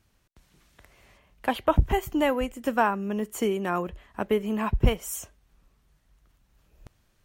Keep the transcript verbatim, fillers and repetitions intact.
Gall bopeth newid dy fam yn y tŷ nawr a bydd hi'n hapus.